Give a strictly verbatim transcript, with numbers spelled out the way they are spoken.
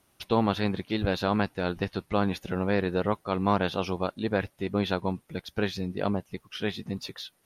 Toomas Hendrik Ilvese ametiajal tehtud plaanist renoveerida Rocca al Mares asuva Liberty mõisakompleks presidendi ametlikuks residentsiks.